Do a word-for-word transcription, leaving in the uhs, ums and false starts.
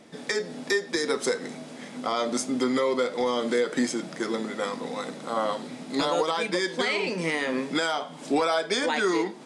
it it did upset me. Uh, just to know that one day a piece would get limited down to one. Um, now what I did playing do, him. Now what I did do. It.